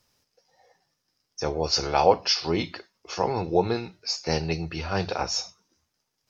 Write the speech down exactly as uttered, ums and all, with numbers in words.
There was a loud shriek from a woman standing behind us.